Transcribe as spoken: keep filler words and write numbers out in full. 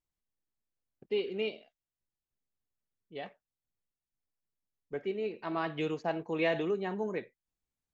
Berarti ini ya. Berarti ini sama jurusan kuliah dulu nyambung, Rip?